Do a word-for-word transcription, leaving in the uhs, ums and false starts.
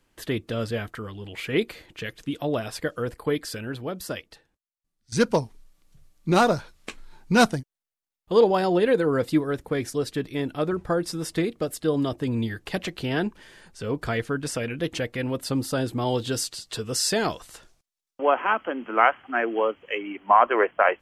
The state does after a little shake. Check the Alaska Earthquake Center's website. Zippo. Nada. Nothing. A little while later, there were a few earthquakes listed in other parts of the state, but still nothing near Ketchikan. So Kiefer decided to check in with some seismologists to the south. What happened last night was a moderate-sized